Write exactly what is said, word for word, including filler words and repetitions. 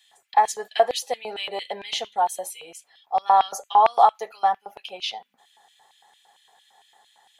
as with other stimulated emission processes, allows all optical amplification.